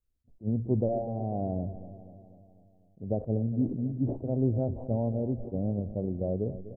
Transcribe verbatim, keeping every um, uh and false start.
tempo da, daquela indi- industrialização americana, tá ligado?